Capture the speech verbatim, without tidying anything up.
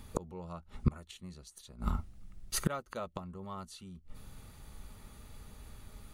obloha mračny zastřená. Zkrátka pan domácí